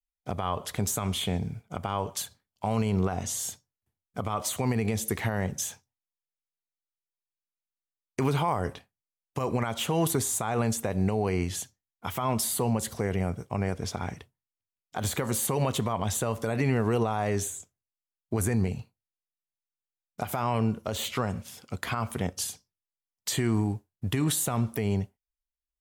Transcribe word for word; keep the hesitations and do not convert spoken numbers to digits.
about consumption, about owning less, about swimming against the current. It was hard, but when I chose to silence that noise, I found so much clarity on the, on the other side. I discovered so much about myself that I didn't even realize was in me. I found a strength, a confidence to do something